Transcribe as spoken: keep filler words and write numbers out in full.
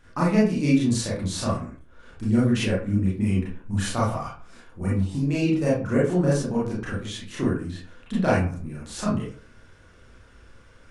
I had the agent's second son, the younger chap you nicknamed Mustafa, when he made that dreadful mess about the Turkish securities, to dine with me on Sunday.